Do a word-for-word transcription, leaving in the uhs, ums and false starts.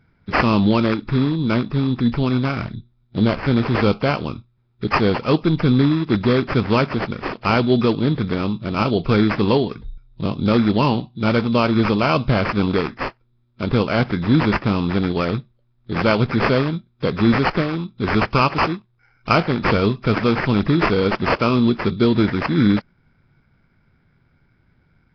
Psalm one eighteen, nineteen through twenty-nine, and that finishes up that one. It says, "Open to me the gates of righteousness. I will go into them, and I will praise the Lord." Well, no you won't. Not everybody is allowed past them gates. Until after Jesus comes, anyway. Is that what you're saying? That Jesus came? Is this prophecy? I think so, because verse twenty-two says, "The stone which the builders refused